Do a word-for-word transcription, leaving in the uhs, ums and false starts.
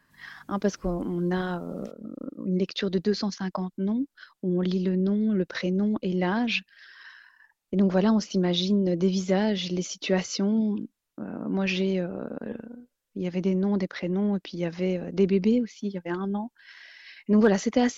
Hein, parce qu'on on a euh, une lecture de deux cent cinquante noms, où on lit le nom, le prénom et l'âge. Et donc voilà, on s'imagine des visages, les situations. Euh, moi, j'ai, euh, il y avait des noms, des prénoms, et puis il y avait euh, des bébés aussi, il y avait un an. Et donc voilà, c'était assez